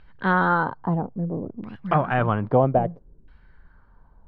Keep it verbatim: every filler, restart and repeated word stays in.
Uh, I don't remember what. what oh, I wanted going back.